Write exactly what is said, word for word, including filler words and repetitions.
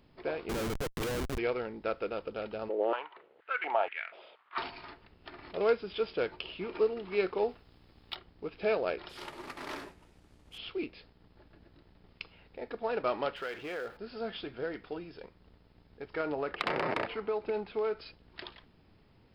that, you know, you put one to the other and da da da da da down the line. That'd be my guess. Otherwise, it's just a cute little vehicle with taillights. Sweet. Can't complain about much right here. This is actually very pleasing. It's got an electronic feature built into it.